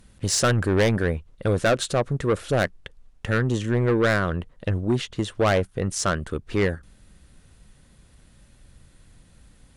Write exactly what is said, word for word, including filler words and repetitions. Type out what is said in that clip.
His son grew angry, and without stopping to reflect, turned his ring around and wished his wife and son to appear.